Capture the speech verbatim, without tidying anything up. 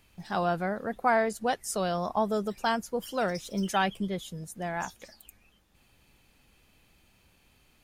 however, requires wet soil, although the plants will flourish in dry conditions thereafter.